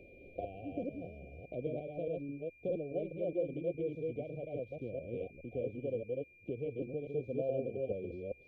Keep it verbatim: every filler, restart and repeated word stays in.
And then I tell them, tell them one thing to be in business, you got to have tough skin, yeah, because you got to get hit with criticism all over the place.